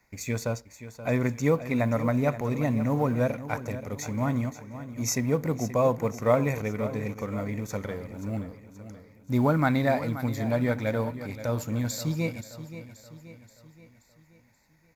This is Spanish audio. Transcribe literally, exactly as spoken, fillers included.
infecciosas, advirtió que la normalidad podría no volver hasta el próximo año y se vio preocupado por probables rebrotes del coronavirus alrededor del mundo. De igual manera, el funcionario aclaró que Estados Unidos sigue